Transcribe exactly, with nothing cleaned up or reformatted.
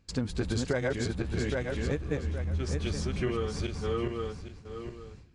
systems to distract, just, just if you uh, know, uh,